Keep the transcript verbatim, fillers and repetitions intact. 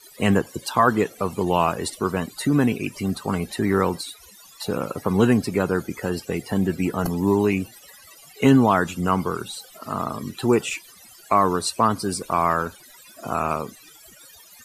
and that the target of the law is to prevent too many eighteen, twenty-two-year-olds to, from living together because they tend to be unruly in large numbers, um, to which our responses are, uh,